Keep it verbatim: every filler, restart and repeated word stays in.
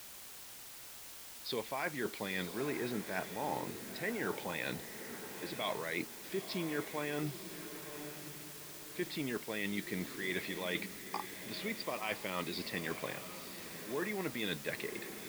So a five-year plan really isn't that long. ten-year plan is about right. fifteen-year plan, fifteen-year plan you can create if you like. The sweet spot I found is a ten-year plan. Where do you want to be in a decade?